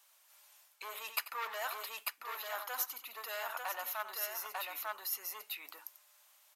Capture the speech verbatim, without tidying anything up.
Eric Pollert devient instituteur à la fin de ses études.